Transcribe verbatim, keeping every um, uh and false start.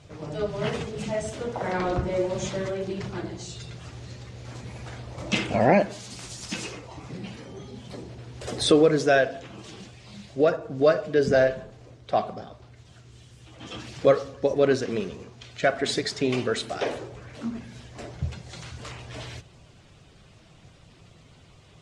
The Lord detests the proud, they will surely be punished. All right. So what is that? What what does that talk about? What what what is it meaning? Chapter sixteen, verse five.